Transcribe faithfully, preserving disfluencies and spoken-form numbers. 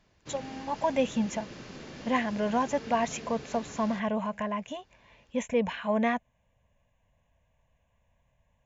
चम्मको देखिन्छ र हाम्रो रजत वार्षिकोत्सव समारोहका लागि यसले भावना